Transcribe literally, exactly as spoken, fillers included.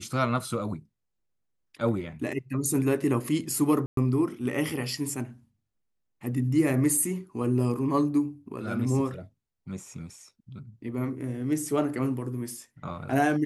يشتغل على نفسه قوي قوي يعني. لا انت مثلا دلوقتي لو في سوبر بندور لاخر عشرين سنه، هتديها ميسي ولا رونالدو ولا لا ميسي نيمار؟ بصراحه، ميسي ميسي. يبقى آه، ميسي، وانا كمان برضو ميسي. اه لا. انا مش